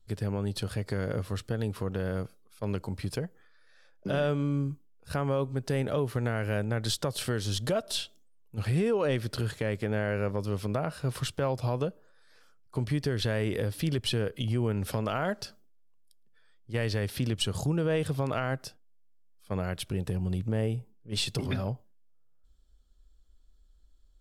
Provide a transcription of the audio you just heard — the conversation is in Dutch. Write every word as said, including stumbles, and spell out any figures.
het helemaal niet zo'n gekke voorspelling voor de, van de computer. Nee. Um, gaan we ook meteen over naar, uh, naar de Stads versus Guts. Nog heel even terugkijken naar uh, wat we vandaag uh, voorspeld hadden. Computer zei uh, Philipsen, Ewan, Van Aert. Jij zei Philipsen, Groenewegen, Van Aert. Van Aert sprint helemaal niet mee. Wist je toch wel?